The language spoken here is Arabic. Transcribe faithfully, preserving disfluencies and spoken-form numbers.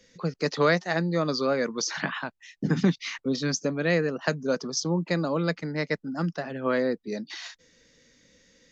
كنت كانت هوايات عندي وأنا صغير بصراحة مش مستمرة لحد دلوقتي، بس ممكن أقول لك إن هي كانت من أمتع الهوايات يعني.